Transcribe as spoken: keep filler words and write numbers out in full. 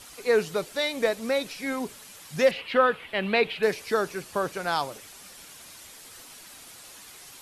is the thing that makes you this church and makes this church's personality.